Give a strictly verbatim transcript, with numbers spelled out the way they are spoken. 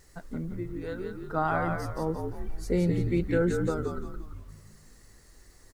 Imperial Guards of Saint Petersburg.